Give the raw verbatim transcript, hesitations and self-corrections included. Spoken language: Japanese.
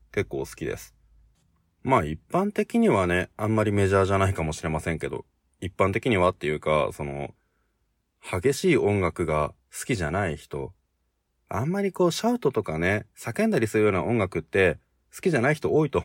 結構好きです。まあ一般的にはね、あんまりメジャーじゃないかもしれませんけど、一般的にはっていうか、その、激しい音楽が好きじゃない人、あんまりこうシャウトとかね、叫んだりするような音楽って好きじゃない人多いと